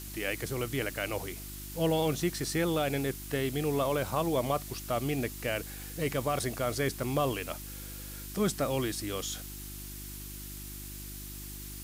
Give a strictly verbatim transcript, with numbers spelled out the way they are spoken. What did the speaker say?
minuuttia, eikä se ole vieläkään ohi. Olo on siksi sellainen, ettei minulla ole halua matkustaa minnekään, eikä varsinkaan seistä mallina. Toista olisi, jos...